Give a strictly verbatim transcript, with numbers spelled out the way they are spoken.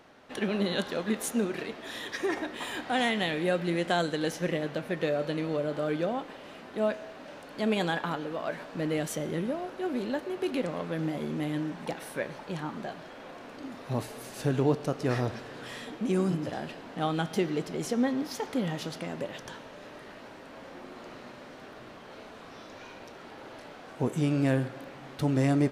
Tror ni att jag har blivit snurrig? ah, nej, nej, vi har blivit alldeles för rädda för döden i våra dagar. Jag, jag, jag menar allvar med det jag säger. Jag, jag vill att ni begraver mig med en gaffel i handen. Ja, förlåt att jag... Ni undrar. Ja, naturligtvis. Ja, men sätt er här så ska jag berätta. Och Inger tog med mig